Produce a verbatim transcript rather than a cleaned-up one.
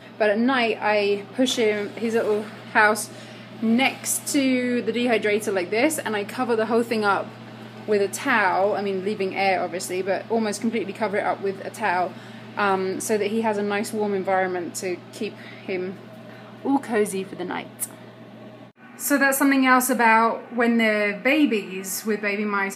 But at night I push him, his little house, next to the dehydrator like this, and I cover the whole thing up with a towel. I mean, leaving air obviously, but almost completely cover it up with a towel, um, so that he has a nice warm environment to keep him all cozy for the night. So that's something else about when they're babies with baby mice.